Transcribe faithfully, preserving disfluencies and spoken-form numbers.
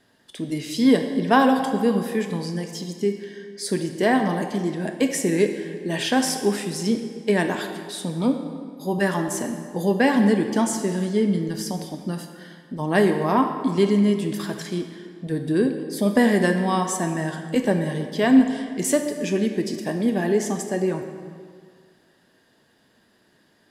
Tout défi, il va alors trouver refuge dans une activité solitaire dans laquelle il va exceller, la chasse au fusil et à l'arc. Son nom, Robert Hansen. Robert naît le quinze février mille neuf cent trente-neuf dans l'Iowa. Il est l'aîné d'une fratrie de deux. Son père est danois, sa mère est américaine, et cette jolie petite famille va aller s'installer en